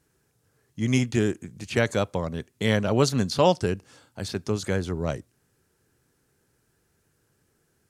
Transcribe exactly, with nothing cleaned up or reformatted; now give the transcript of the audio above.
You need to, to check up on it. And I wasn't insulted. I said, those guys are right.